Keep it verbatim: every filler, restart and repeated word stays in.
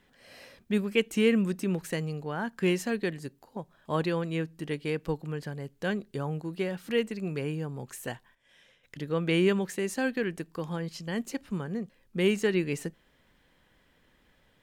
미국의 디엘 무디 목사님과 그의 설교를 듣고 어려운 이웃들에게 복음을 전했던 영국의 프레드릭 메이어 목사, 그리고 메이어 목사의 설교를 듣고 헌신한 체프먼은 메이저리그에서